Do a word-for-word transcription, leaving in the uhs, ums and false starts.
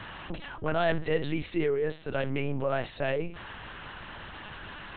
when I am deadly serious that I mean what I say.